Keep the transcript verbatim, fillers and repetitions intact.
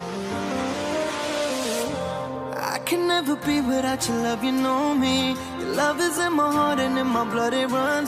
I can never be without your love, you know me. Your love is in my heart and in my blood, it runs